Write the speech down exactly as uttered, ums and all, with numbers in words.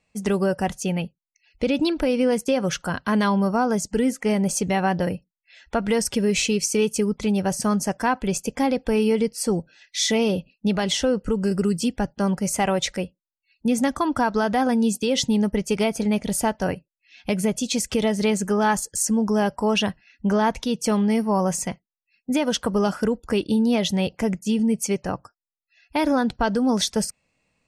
с другой картиной. Перед ним появилась девушка, она умывалась, брызгая на себя водой. Поблескивающие в свете утреннего солнца капли стекали по ее лицу, шее, небольшой упругой груди под тонкой сорочкой. Незнакомка обладала нездешней, но притягательной красотой. Экзотический разрез глаз, смуглая кожа, гладкие темные волосы. Девушка была хрупкой и нежной, как дивный цветок. Эрланд подумал, что